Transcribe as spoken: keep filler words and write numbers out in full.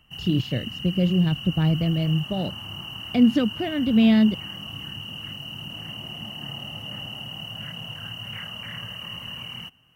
t-shirts because you have to buy them in bulk. And so print on demand